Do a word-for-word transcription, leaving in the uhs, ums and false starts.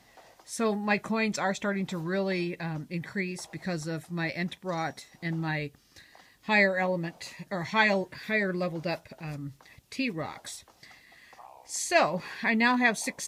So my coins are starting to really um, increase because of my Entbrot and my higher element, or high, higher leveled up um, T-Rocks. So I now have six